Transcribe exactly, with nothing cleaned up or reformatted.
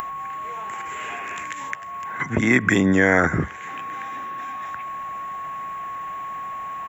в ебеня